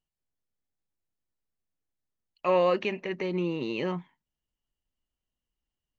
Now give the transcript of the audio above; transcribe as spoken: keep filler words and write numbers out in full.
Oh, qué entretenido.